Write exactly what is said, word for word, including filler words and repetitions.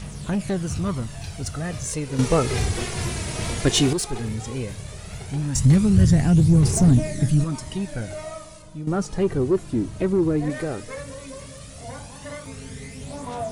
Honeyfeather's mother was glad to see them both, but she whispered in his ear, "You must never let her out of your sight if you want to keep her. You must take her with you everywhere you go."